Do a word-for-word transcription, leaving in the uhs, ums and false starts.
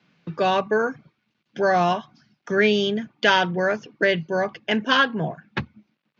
Gobber, Braw, Green, Dodworth, Redbrook and Podmore.